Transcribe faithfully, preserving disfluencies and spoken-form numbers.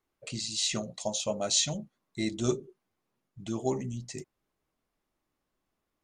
acquisition-transformation et de d'euros l'unité.